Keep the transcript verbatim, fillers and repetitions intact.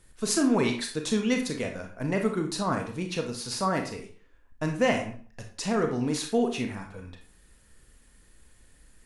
For some weeks, the two lived together and never grew tired of each other's society. And then, a terrible misfortune happened.